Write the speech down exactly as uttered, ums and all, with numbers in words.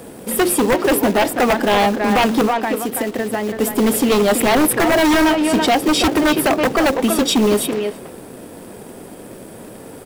Со всего Краснодарского края. В банке вакансий Центра занятости населения Славянского района сейчас насчитывается около тысячи мест.